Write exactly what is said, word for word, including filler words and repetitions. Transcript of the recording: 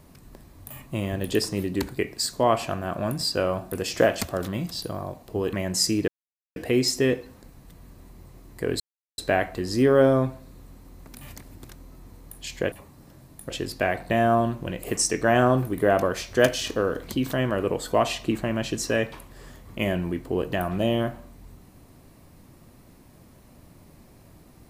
And I just need to duplicate the squash on that one, so, or the stretch, pardon me. So I'll pull it, Command C to paste it. Goes back to zero. Stretches back down. When it hits the ground, we grab our stretch or keyframe, our little squash keyframe, I should say, and we pull it down there.